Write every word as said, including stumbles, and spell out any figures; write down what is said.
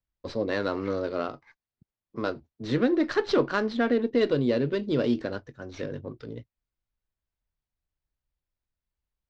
そうね、だだから、まあ、自分で価値を感じられる程度にやる分にはいいかなって感じだよね、本当にね。